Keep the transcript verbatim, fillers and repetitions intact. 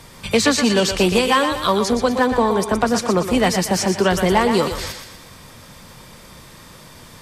Eso sí, los que llegan aún se encuentran con estampas desconocidas a estas alturas del año.